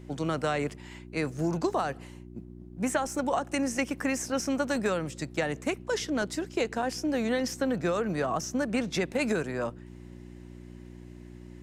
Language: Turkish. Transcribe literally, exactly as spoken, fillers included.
olduğuna dair e, vurgu var. Biz aslında bu Akdeniz'deki kriz sırasında da görmüştük. Yani tek başına Türkiye karşısında Yunanistan'ı görmüyor. Aslında bir cephe görüyor.